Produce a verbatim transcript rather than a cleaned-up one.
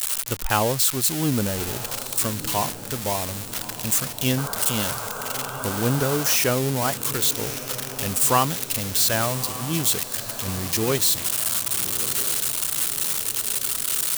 The palace was illuminated from top to bottom and from end to end. The windows shone like crystal, and from it came sounds of music and rejoicing.